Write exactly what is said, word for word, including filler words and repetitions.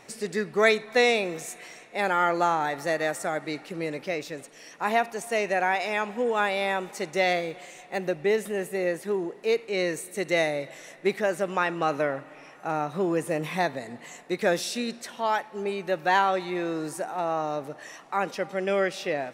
to do great things in our lives at S R B Communications. I have to say that I am who I am today, and the business is who it is today because of my mother, uh, who is in heaven, because she taught me the values of entrepreneurship,